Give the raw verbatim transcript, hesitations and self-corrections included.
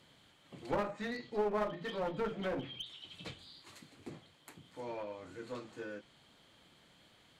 Voici où on va habiter pendant deux semaines. Oh, je donne